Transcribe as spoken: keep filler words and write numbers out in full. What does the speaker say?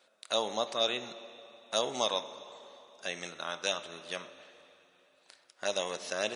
أو مطر أو مرض، أي من الأعذار للجمع. هذا هو الثالث.